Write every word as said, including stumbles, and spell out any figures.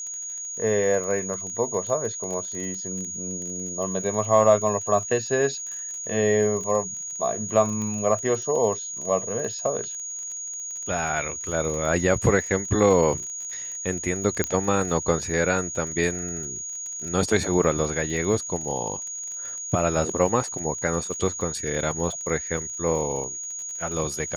eh, reírnos un poco, ¿sabes? Como si, si, mm, nos metemos ahora con los franceses eh, por- en plan gracioso o, s- o al revés, ¿sabes? Claro, claro. Allá, por ejemplo, entiendo que toman o consideran también, no estoy seguro, a los gallegos como para las bromas, como acá nosotros consideramos, por ejemplo, a los de